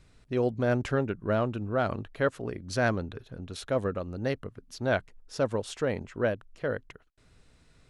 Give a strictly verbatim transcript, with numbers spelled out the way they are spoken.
The old man turned it round and round, carefully examined it, and discovered on the nape of its neck several strange red characters.